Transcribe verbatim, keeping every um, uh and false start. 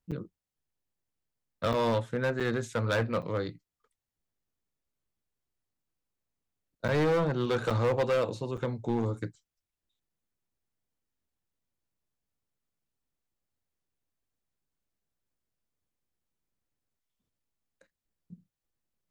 اه، في نادي لسه ملاعبنا قريب. ايوه، اللي كهربا ضيع قصاده كام كورة كده.